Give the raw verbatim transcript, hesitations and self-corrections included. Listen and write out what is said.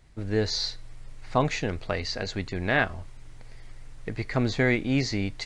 this function in place as we do now, it becomes very easy